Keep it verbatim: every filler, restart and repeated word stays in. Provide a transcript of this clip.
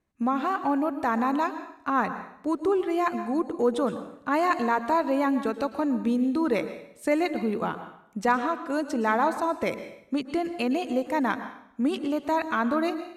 ᱢᱟᱦᱟᱚᱱᱚᱨ ᱛᱟᱱᱟᱞᱟ ᱟᱨ ᱯᱩᱛᱩᱞ ᱨᱮᱭᱟᱜ ᱜᱩᱴ ᱳᱡᱳᱱ ᱟᱭᱟᱜ ᱞᱟᱛᱟᱨ ᱨᱮᱭᱟᱝ ᱡᱚᱛᱚᱠᱷᱚᱱ ᱵᱤᱱᱫᱩ ᱨᱮ ᱥᱮᱞᱮᱫ ᱦᱩᱭᱩᱜᱼᱟ, ᱡᱟᱦᱟᱸ ᱠᱟᱹᱪ ᱞᱟᱲᱟᱣ ᱥᱟᱣᱛᱮ ᱢᱤᱫᱴᱟᱝ ᱮᱱᱮᱪ ᱞᱮᱠᱟᱱᱟᱜ ᱢᱤᱫ ᱞᱮᱛᱟᱲ ᱟᱸᱫᱳᱲ ᱮ